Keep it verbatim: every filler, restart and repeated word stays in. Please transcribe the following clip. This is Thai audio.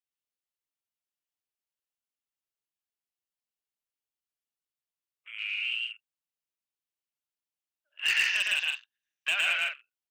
แล้ว